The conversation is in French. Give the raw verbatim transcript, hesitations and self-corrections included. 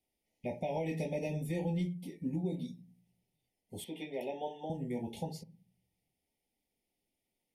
La parole est à Madame Véronique Louwagie, pour soutenir l'amendement numéro trente-cinq.